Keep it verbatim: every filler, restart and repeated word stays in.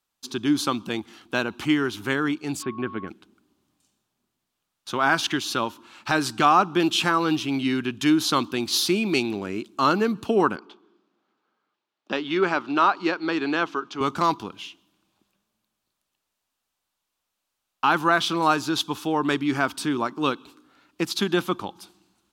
to do something that appears very insignificant. So ask yourself, has God been challenging you to do something seemingly unimportant that you have not yet made an effort to accomplish? I've rationalized this before, maybe you have too. Like, look, it's too difficult.